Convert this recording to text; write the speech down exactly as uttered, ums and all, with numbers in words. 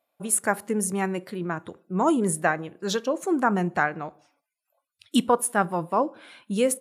w tym zmiany klimatu. Moim zdaniem rzeczą fundamentalną i podstawową jest